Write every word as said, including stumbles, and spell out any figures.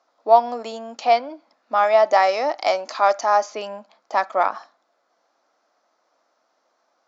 Wong Lin Ken, Maria Dyer and Kartar Singh Thakral.